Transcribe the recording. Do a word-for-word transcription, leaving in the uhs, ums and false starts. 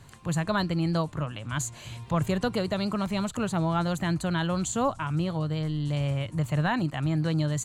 pues acaban teniendo problemas. Por cierto, que hoy también conocíamos que los abogados de Antón Alonso, amigo del, eh, de Cerdán y también dueño de